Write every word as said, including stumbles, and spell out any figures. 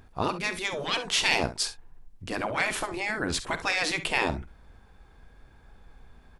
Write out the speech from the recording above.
I'll give you one chance. Get away from here as quickly as you can.